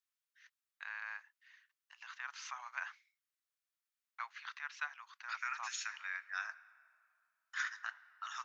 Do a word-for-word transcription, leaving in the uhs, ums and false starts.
آآ الاختيارات الصعبة بقى، أو في اختيار سهل واختيارات الاختيارات صعبة؟ السهلة يعني ع